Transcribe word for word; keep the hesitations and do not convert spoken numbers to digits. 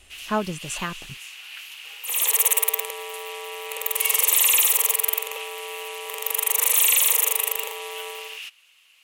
How does this happen?